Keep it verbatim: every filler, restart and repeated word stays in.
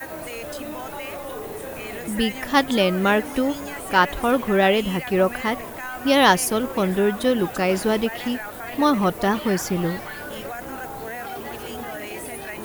বিখ্যাত লেণ্ডমাৰ্কটো কাঠৰ ঘোঁৰাৰে ঢাকি ৰখাত ইয়াৰ আচল সৌন্দৰ্য লুকাই যোৱা দেখি মই হতাশ হৈছিলোঁ।